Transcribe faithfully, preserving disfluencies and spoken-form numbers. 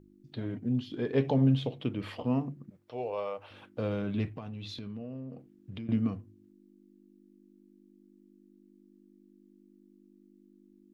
de- une- est comme une sorte de frein pour euh, euh, l'épanouissement de l'humain.